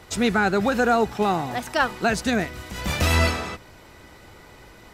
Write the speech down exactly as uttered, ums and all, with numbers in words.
Me by the withered old claw. Let's go. Let's do it.